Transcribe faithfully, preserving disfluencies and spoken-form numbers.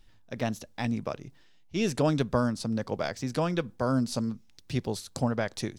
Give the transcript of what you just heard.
against anybody. He is going to burn some nickelbacks. He's going to burn some people's cornerback too.